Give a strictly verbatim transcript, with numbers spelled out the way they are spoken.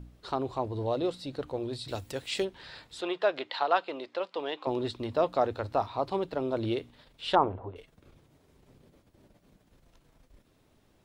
खानू खां बुधवाले और सीकर कांग्रेस जिला अध्यक्ष सुनीता गिठाला के नेतृत्व में कांग्रेस नेता और कार्यकर्ता हाथों में तिरंगा लिए शामिल हुए।